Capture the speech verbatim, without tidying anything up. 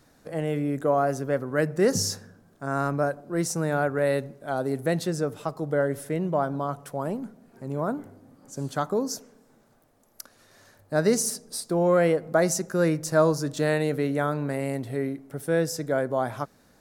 Any of you guys have ever read this? Um, but recently I read uh, The Adventures of Huckleberry Finn by Mark Twain. Anyone? Some chuckles? Now this story, it basically tells the journey of a young man who prefers to go by Huck.